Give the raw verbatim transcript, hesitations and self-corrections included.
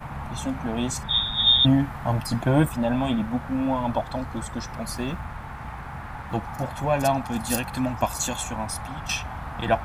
l'impression que le risque diminue un petit peu. Finalement, il est beaucoup moins important que ce que je pensais. Donc pour toi, là, on peut directement partir sur un speech et leur